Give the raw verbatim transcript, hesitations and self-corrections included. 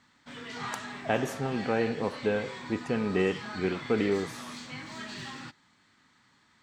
Additional drying of the written date will produce